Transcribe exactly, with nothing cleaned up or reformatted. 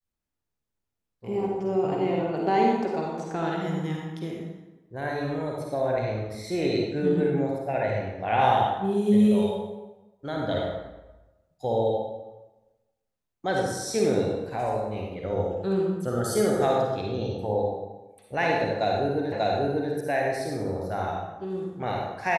え、あと、あれやろ、ライン とかも使われへんねやっけ？ライン も使われへんし、うん。Google も使われへんから、えっええ。と、なんだろう、こう、まず SIM 買うねんけど、うん。その SIM 買うときに、こう、ライン とか Google とか Google 使える SIM をさ、うん。まあ、変え